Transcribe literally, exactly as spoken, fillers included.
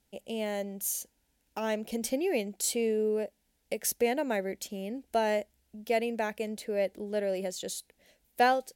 and I'm continuing to expand on my routine, but getting back into it literally has just felt